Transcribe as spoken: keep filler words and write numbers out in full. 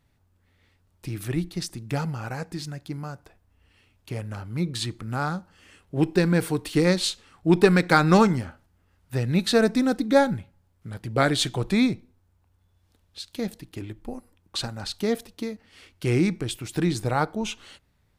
Τη βρήκε στην κάμαρά της να κοιμάται και να μην ξυπνά ούτε με φωτιές ούτε με κανόνια. Δεν ήξερε τι να την κάνει. Να την πάρει σηκωτή. Σκέφτηκε λοιπόν, ξανασκέφτηκε και είπε στους τρεις δράκους